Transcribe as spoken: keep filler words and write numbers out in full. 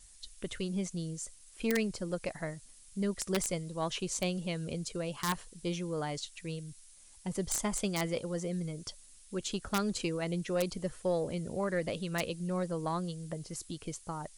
between his knees, fearing to look at her. Noakes listened while she sang him into a half-visualized dream, as obsessing as it was imminent, which he clung to and enjoyed to the full in order that he might ignore the longing than to speak his thought.